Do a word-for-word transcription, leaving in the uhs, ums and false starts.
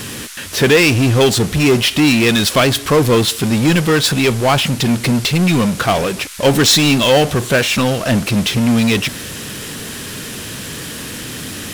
Today, he holds a P H D and is Vice Provost for the University of Washington Continuum College, overseeing all professional and continuing education.